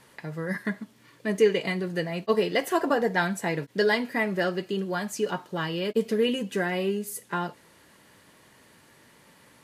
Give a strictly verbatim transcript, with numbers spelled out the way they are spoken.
ever. Until the end of the night. Okay, let's talk about the downside of the Lime Crime Velveteen. Once you apply it, it really dries out.